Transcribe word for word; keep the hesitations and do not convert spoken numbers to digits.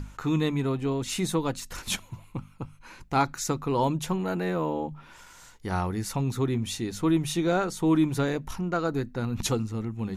그네 밀어줘. 시소같이 타죠. 다크서클 엄청나네요. 야, 우리 성소림 씨, 소림 씨가 소림사의 판다가 됐다는 전설을 보내주셨습니다.